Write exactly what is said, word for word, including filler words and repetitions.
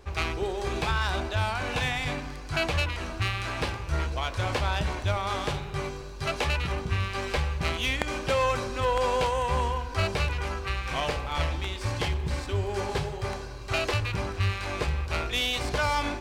Oh, my darling, what have I done? You don't know how I missed you so. Please come